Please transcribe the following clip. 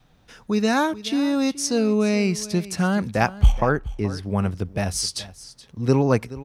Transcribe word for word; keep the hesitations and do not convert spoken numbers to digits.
Without you, it's a waste of time. That part is one of the best. Little like